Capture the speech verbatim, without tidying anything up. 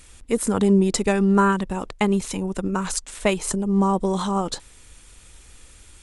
It's not in me to go mad about anything with a masked face and a marble heart.